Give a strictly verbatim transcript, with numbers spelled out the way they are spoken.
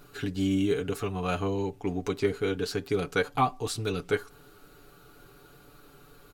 lidí do filmového klubu po těch deseti letech a osmi letech.